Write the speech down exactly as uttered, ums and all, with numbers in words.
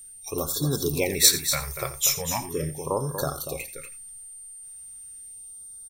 Alla fine degli anni settanta suonò con Ron Carter.